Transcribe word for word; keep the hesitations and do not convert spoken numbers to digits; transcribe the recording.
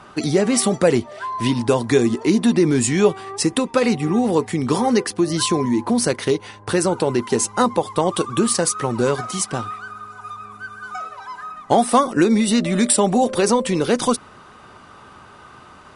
y avait son palais. Ville d'orgueil et de démesure, c'est au Palais du Louvre qu'une grande exposition lui est consacrée, présentant des pièces importantes de sa splendeur disparue. Enfin, le musée du Luxembourg présente une rétrospective